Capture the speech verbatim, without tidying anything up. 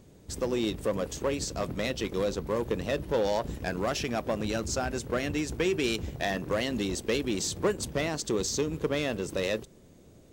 The lead from a Trace of Magic, who has a broken head pull, and rushing up on the outside is Brandy's Baby, and Brandy's Baby sprints past to assume command as they head